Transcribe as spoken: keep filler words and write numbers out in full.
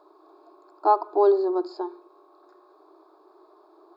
Как пользоваться.